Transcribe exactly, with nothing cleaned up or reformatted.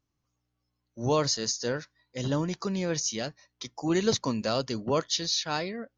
Worcester es la única universidad que cubre los condados de Worcestershire